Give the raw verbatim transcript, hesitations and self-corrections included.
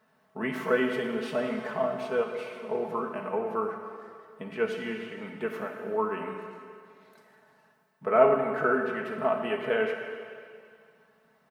rephrasing the same concepts over and over and just using different wording. But I would encourage you to not be a casual